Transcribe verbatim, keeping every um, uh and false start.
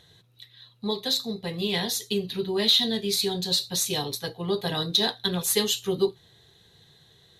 Moltes companyies introdueixen edicions especials de color taronja en els seus productes.